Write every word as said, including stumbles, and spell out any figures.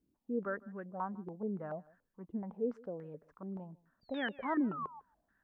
Hubert, who had gone to the window, returned hastily, exclaiming, "They are coming!"